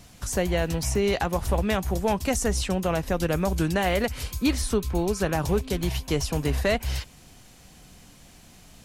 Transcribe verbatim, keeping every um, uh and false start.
Versailles a annoncé avoir formé un pourvoi en cassation dans l'affaire de la mort de Nahel. Il s'oppose à la requalification des faits.